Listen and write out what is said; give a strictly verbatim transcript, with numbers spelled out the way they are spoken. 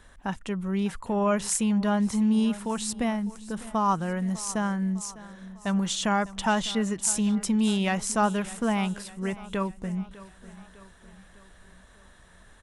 After brief course seemed unto me forspent the father and the sons, and with sharp tushes it seemed to me I saw their flanks ripped open.